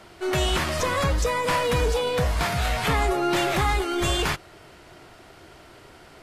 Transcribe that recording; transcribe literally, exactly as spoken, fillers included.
你眨眨的眼睛，恨你恨你。